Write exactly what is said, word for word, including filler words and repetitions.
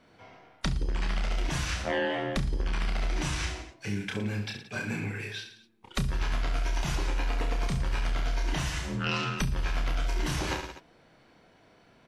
Are you tormented by memories?